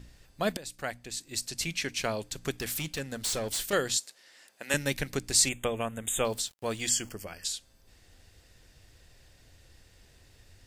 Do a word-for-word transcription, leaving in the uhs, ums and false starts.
My best practice is to teach your child to put their feet in themselves first, and then they can put the seatbelt on themselves while you supervise.